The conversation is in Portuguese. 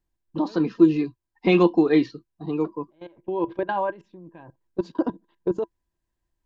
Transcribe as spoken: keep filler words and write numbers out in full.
Nossa, me fugiu. Rengoku, é isso. É Rengoku. É, pô, foi da hora esse filme, cara. Eu só, eu só